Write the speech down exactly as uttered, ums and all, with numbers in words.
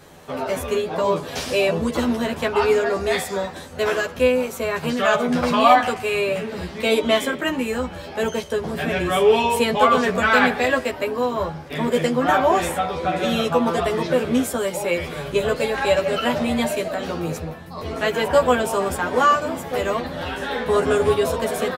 escrito, eh, muchas mujeres que han vivido lo mismo. De verdad que se ha generado un movimiento que, que me ha sorprendido, pero que estoy muy feliz. Siento con el corte de mi pelo que tengo, como que tengo una voz y como que tengo permiso de ser, y es lo que yo quiero, que otras niñas sientan lo mismo. Francesco con los ojos aguados, pero por lo orgulloso que se siente.